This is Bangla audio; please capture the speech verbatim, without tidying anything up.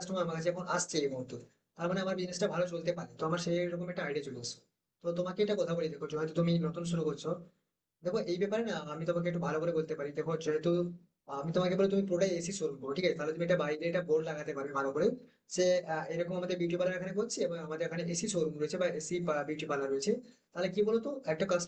কাস্টমার আমার কাছে এখন আসছে এই মুহূর্তে, তার মানে আমার বিজনেসটা ভালো চলতে পারে। তো আমার সেই রকম একটা আইডিয়া চলে আসছে। তো তোমাকে এটা কথা বলি, দেখো যেহেতু তুমি নতুন শুরু করছো, দেখো এই ব্যাপারে না আমি তোমাকে একটু ভালো করে বলতে পারি। দেখো যেহেতু আমি তোমাকে বলে তুমি পুরোটাই এসি শোরুম করো, ঠিক আছে, তাহলে তুমি এটা বাইরে এটা বোর্ড লাগাতে পারবে ভালো করে, সে এরকম আমাদের বিউটি পার্লার এখানে করছি এবং আমাদের এখানে এসি শোরুম রয়েছে বা এসি বিউটি পার্লার রয়েছে। তাহলে কি বলতো, একটা